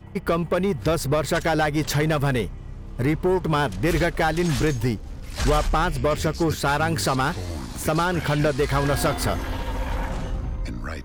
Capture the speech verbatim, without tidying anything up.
Company दस वर्षका लागि छैन भने रिपोर्टमा दीर्घकालीन वृद्धि वा पाँच वर्षको सारांशमा समान खण्ड देखाउन सक्छ।